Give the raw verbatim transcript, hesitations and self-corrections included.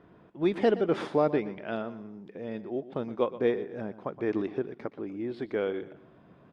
We've had a bit of flooding, um, and Auckland got ba- uh, quite badly hit a couple of years ago.